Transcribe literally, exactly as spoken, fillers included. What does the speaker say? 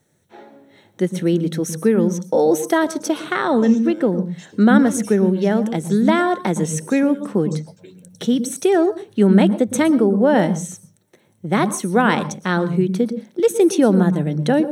The three little squirrels all started to howl and wriggle. Mama Squirrel yelled as loud as a squirrel could. "Keep still, you'll make the tangle worse." "That's right," Owl hooted. "Listen to your mother and don't